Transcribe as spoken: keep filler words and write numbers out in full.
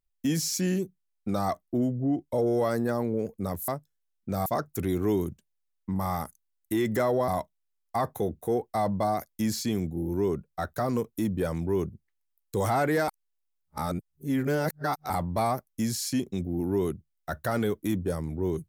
isi na ugwu ọwụwa anyanwụ na na Factory Road ma ị gawa akụkụ Aba Isingwu Road, Akano Ibiam Road, tụgharịa aka Aba Isingwu Road, Akano Ibiam Road.